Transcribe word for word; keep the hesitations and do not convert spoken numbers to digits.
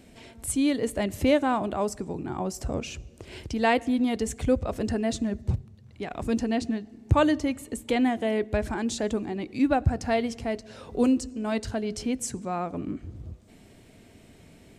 Ziel ist ein fairer und ausgewogener Austausch. Die Leitlinie des Club of International, ja, of International Politics ist generell bei Veranstaltungen eine Überparteilichkeit und Neutralität zu wahren.